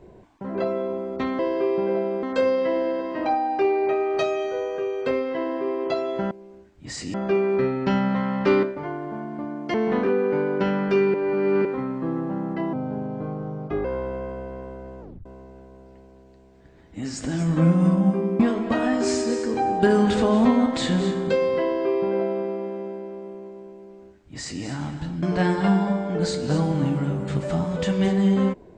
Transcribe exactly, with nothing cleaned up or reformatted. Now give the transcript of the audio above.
You see? Is there room on your bicycle built for two? You see, I've been down this lonely road for far too many